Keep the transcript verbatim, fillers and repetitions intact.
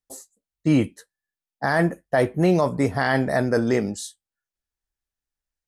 teeth and tightening of the hand and the limbs.